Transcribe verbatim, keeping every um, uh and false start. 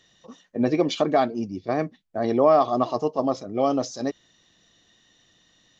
النتيجه مش خارجه عن ايدي، فاهم؟ يعني اللي هو انا حاططها مثلا، اللي هو انا السنه